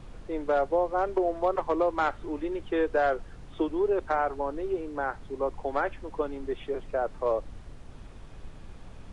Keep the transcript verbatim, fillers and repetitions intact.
و واقعا به عنوان حالا مسئولینی که در صدور پروانه این محصولات کمک میکنیم به شرکت ها